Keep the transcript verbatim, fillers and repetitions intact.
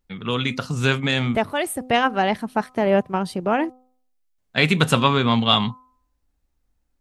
ולא להתאכזב מהם. אתה יכול לספר אבל איך הפכת להיות מר שיבולת? הייתי בצבא בממר"ם.